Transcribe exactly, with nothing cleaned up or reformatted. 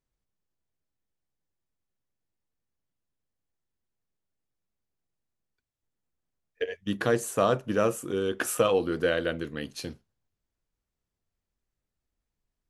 Evet, birkaç saat biraz e, kısa oluyor değerlendirmek için.